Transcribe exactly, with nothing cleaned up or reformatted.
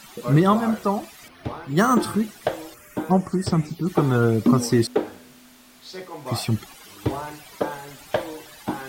Mais en même temps, il y a un truc en plus, un petit peu comme euh, quand c'est...